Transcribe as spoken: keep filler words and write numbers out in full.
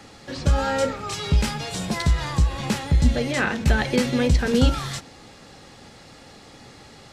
Side. But yeah, that is my tummy.